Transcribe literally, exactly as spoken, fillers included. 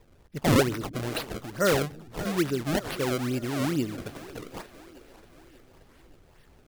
If I was from her, he was as much so in meeting me in the